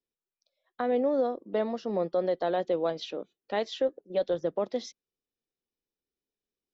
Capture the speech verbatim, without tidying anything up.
A menudo vemos un montón de tablas de windsurf, kitesurf y otros deportes similares.